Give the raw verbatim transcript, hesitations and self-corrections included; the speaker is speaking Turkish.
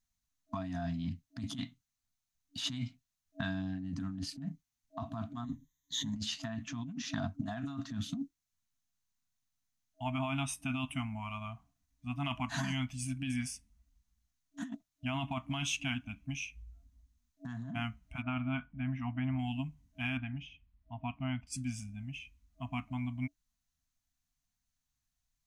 Bayağı iyi. Peki şey eee, nedir onun ismi? Apartman şimdi şikayetçi olmuş ya. Nerede atıyorsun? Abi hala sitede atıyorum bu arada. Zaten apartmanın yöneticisi biziz. Yan apartman şikayet etmiş. Hı hı. Yani peder de demiş o benim oğlum. E demiş. Apartman yöneticisi biziz demiş. Apartmanda bunu